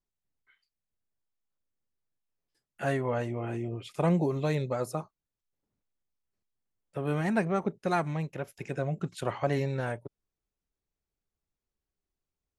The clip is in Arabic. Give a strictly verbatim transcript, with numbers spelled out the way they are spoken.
ايوه ايوه ايوه، شطرنج اونلاين بقى صح؟ طب بما انك بقى كنت تلعب ماينكرافت كده، ممكن تشرحها لي ان